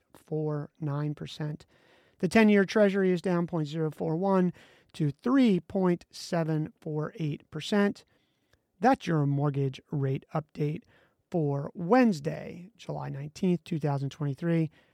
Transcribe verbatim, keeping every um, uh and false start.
four nine percent. The ten-year Treasury is down zero point zero four one to three point seven four eight percent. That's your mortgage rate update for Wednesday, July nineteenth, twenty twenty-three.